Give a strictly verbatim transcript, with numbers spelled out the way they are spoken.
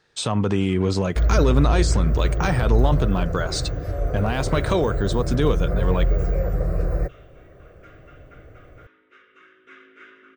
somebody was like, I live in Iceland, like, I had a lump in my breast. And I asked my coworkers what to do with it, and they were like,